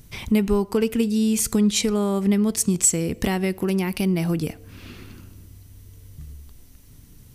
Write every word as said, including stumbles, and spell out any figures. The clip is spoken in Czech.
Nebo kolik lidí skončilo v nemocnici právě kvůli nějaké nehodě.